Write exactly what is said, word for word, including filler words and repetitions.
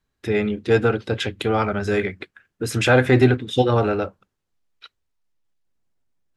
تاني وتقدر انت تشكله على مزاجك، بس مش عارف هي دي اللي تقصدها ولا لا.